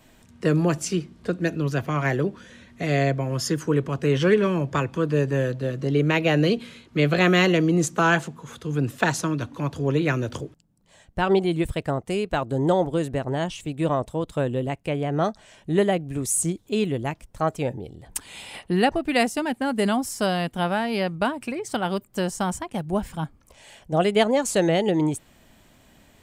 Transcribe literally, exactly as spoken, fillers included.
de moitié toutes mettre nos efforts à l'eau. Euh, bon, on sait qu'il faut les protéger, là. On ne parle pas de, de, de, de les maganer, mais vraiment, le ministère, il faut qu'on trouve une façon de contrôler, il y en a trop. Parmi les lieux fréquentés par de nombreuses bernaches figurent entre autres le lac Caillaman, le lac Bloussy et le lac trente et un mille. La population maintenant dénonce un travail bâclé sur la route cent cinq à Bois-Franc. Dans les dernières semaines, le ministère